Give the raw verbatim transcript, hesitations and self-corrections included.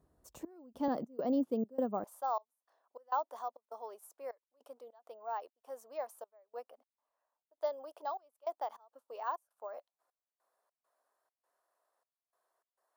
It's true, we cannot do anything good of ourselves. Without the help of the Holy Spirit, we can do nothing right, because we are so very wicked. But then we can always get that help if we ask for it.